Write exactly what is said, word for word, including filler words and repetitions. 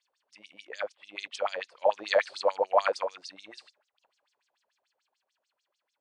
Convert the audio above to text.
D, E, F, G, H, I. It's all the X's, all the Y's, all the Z's.